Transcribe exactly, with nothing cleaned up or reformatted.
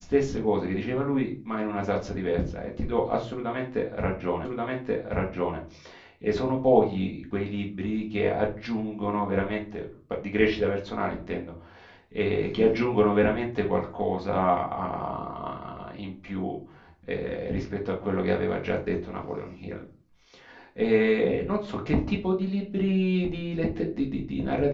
stesse cose che diceva lui, ma in una salsa diversa, e ti do assolutamente ragione, assolutamente ragione. E sono pochi quei libri che aggiungono veramente, di crescita personale intendo, eh, che aggiungono veramente qualcosa a- in più eh, rispetto a quello che aveva già detto Napoleon Hill. E non so che tipo di libri di, lette- di, di, di narrativa